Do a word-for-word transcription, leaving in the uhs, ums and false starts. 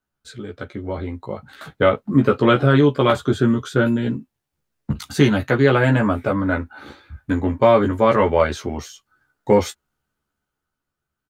sille jotakin vahinkoa. Ja mitä tulee tähän juutalaiskysymykseen, niin siinä ehkä vielä enemmän tämmöinen niin kuin Paavin varovaisuus koskee